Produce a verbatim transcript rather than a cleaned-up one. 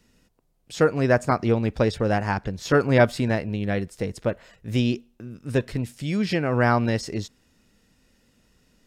Certainly that's not the only place where that happens. Certainly I've seen that in the United States. But the the confusion around this is